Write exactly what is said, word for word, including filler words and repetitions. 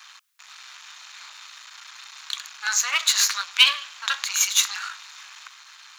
назови число пи до тысячных